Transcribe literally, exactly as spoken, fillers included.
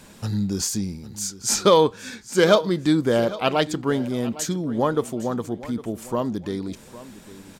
on the scenes. So to help me do that, I'd like to bring in two wonderful, wonderful people from The Daily Show.